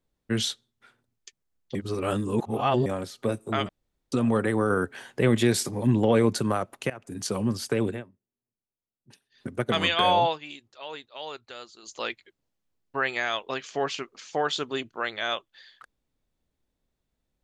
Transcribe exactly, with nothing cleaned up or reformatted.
people that are unlocal, I'll be honest, but um, somewhere they were they were just, I'm loyal to my captain, so I'm gonna stay with him. I mean, all he all he all it does is like bring out like force forcibly bring out